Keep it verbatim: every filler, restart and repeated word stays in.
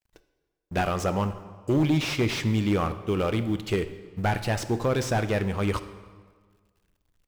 در آن زمان غولی شش میلیارد دلاری بود که بر کسب و کار سرگرمی‌های